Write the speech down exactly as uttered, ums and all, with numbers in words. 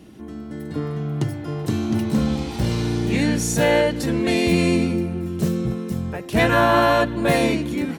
You said to me, I cannot make you